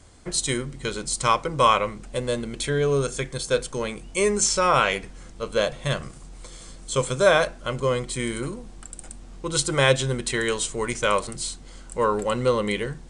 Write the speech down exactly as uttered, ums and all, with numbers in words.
times two because it's top and bottom, and then the material of the thickness that's going inside of that hem. So for that, I'm going to, we'll just imagine the material is forty thousandths or one millimeter.